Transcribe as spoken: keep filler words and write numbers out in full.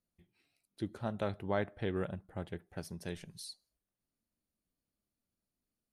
to conduct white paper and project presentations.